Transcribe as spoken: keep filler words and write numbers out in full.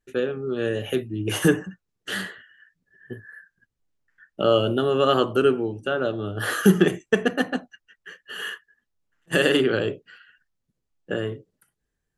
فاهم، آه، حبي. اه انما بقى هتضرب وبتاع، لا ما. ايوه ايوه ايوه.